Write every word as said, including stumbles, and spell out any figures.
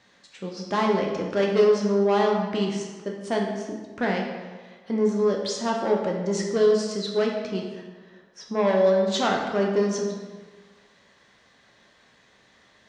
nostrils dilated like those of a wild beast that scents its prey, and his lips, half open, disclosed his white teeth, small and sharp like those of